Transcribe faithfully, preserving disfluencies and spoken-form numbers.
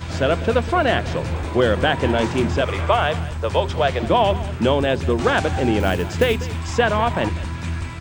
set up to the front axle, where back in nineteen seventy-five, the Volkswagen Golf, known as the Rabbit in the United States, set off and